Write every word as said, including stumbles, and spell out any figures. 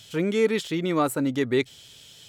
ಶೃಂಗೇರಿ ಶ್ರೀನಿವಾಸನಿಗೆ ಬೇಕು